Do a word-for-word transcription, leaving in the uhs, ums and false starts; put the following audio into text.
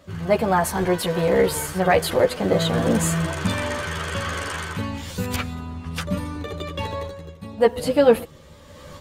They can last hundreds of years in the right storage conditions. The particular